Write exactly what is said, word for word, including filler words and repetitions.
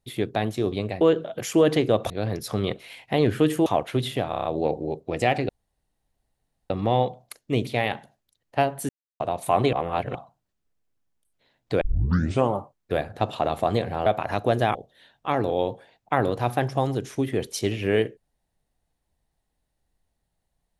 去搬救兵，感说说这个朋友很聪明。哎，你说出跑出去啊，我我我家这个猫那天呀，它自己跑到房顶上了，是吧？对捋上了。对，它跑到房顶上了，把它关在二楼。二楼，二楼它翻窗子出去，其实